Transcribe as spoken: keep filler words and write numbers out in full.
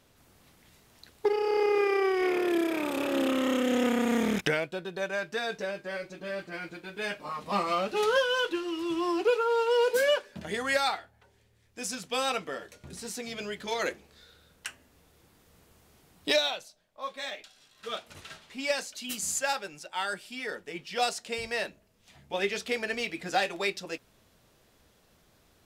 Here we are. This is Bonenberg. Is this thing even recording? Yes. Okay. Good. P S T sevens are here. They just came in. Well, they just came in to me because I had to wait till they...